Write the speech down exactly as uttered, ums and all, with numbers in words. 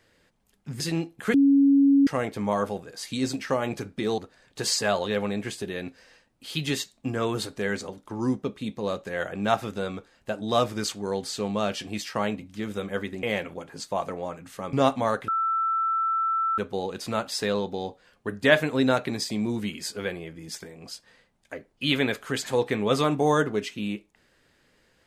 This in Chris trying to marvel this. He isn't trying to build to sell, get everyone interested in. He just knows that there's a group of people out there, enough of them, that love this world so much, and he's trying to give them everything and what his father wanted from. Not marketable, it's not saleable. We're definitely not going to see movies of any of these things. I, even if Chris Tolkien was on board, which he